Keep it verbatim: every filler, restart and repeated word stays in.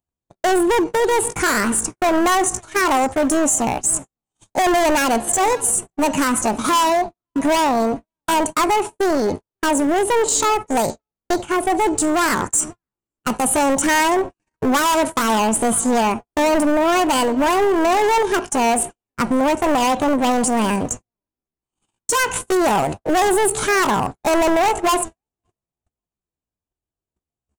is the biggest cost for most cattle producers. In the United States, the cost of hay, grain, and other feed has risen sharply because of the drought. At the same time, wildfires this year burned more than one million hectares of North American rangeland. Jack Field raises cattle in the Northwest